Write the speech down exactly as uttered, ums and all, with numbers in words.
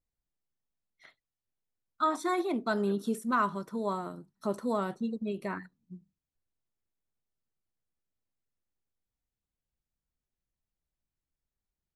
อ๋อใช่เห็นตอนนี้คริสบาวเขาทัวร์เขาทัวร์ที่อเมริกา